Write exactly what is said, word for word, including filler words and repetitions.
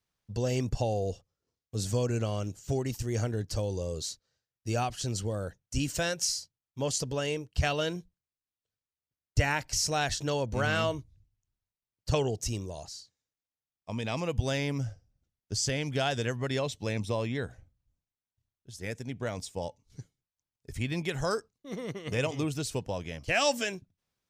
blame poll was voted on forty-three hundred Tolos. The options were defense, most to blame, Kellen, Dak slash Noah Brown, mm-hmm. total team loss. I mean, I'm going to blame the same guy that everybody else blames all year. It's Anthony Brown's fault. If he didn't get hurt, they don't lose this football game. Kelvin.